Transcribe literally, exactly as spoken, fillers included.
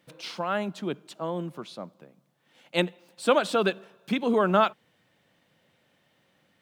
trying to atone for something. And so much so that people who are not